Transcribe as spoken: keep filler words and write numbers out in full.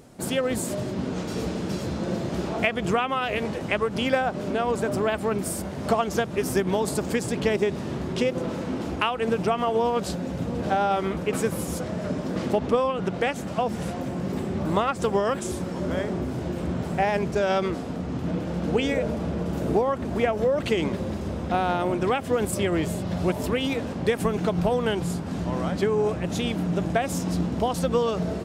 Series. Every drummer and every dealer knows that the reference concept is the most sophisticated kit out in the drummer world. Um, it's, it's for Pearl the best of masterworks, okay. And um, we work. We are working uh, on the reference series with three different components. All right. To achieve the best possible